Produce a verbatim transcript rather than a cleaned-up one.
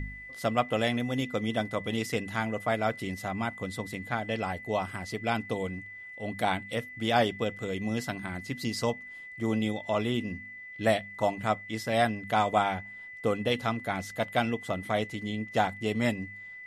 สำหรับตัวแรงในมื้อนี้ก็มีดังต่อไปนี้เส้นทางรถไฟลาวจีนสามารถขนส่งสินค้าได้หลายกว่าห้าสิบล้านตนองค์การ เอฟ บี ไอ เปิดเผยมื้อสังหารสิบสี่ศพอยู่นิวออร์ลีนและกองทัพอิสราเอลกล่าวว่าตนได้ทำการสกัดกั้นลูกศรไฟที่ยิงจากเยเมน